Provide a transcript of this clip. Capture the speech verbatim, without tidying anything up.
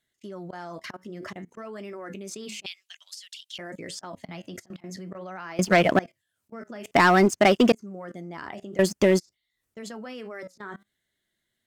feel well? How can you kind of grow in an organization, but also take care of yourself? And I think sometimes we roll our eyes, right, at like work-life balance, but I think it's more than that. I think there's there's there's a way where it's not